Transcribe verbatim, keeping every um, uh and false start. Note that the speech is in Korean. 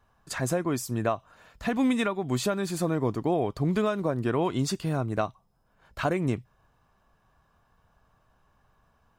잘 살고 있습니다. 탈북민이라고 무시하는 시선을 거두고 동등한 관계로 인식해야 합니다. 다랭님.